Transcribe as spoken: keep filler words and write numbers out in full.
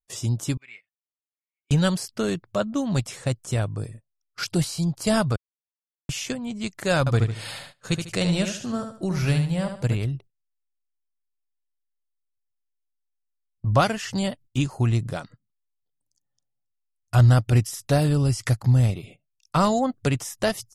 в сентябре. И нам стоит подумать хотя бы, что сентябрь еще не декабрь, хоть, конечно, уже не апрель. Барышня и хулиган. Она представилась как Мэри, а он, представьте,